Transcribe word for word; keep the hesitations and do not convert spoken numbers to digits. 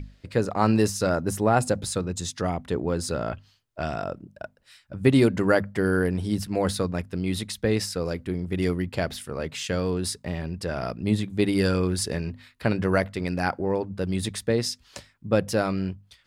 because on this uh, this last episode that just dropped, it was uh, uh, a video director, and he's more so like the music space, so like doing video recaps for like shows and uh, music videos and kind of directing in that world, the music space. But um,